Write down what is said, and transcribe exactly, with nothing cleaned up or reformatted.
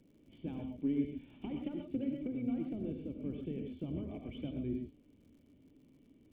South breeze. High temps today pretty nice on this uh, first day of summer, upper seventies.